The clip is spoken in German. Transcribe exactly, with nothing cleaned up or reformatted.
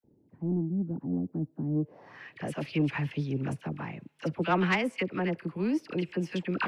Keine Liebe, I like my style. Da ist auf jeden Fall für jeden was dabei. Das Programm heißt, sie hat immer nett gegrüßt und ich bin zwischen dem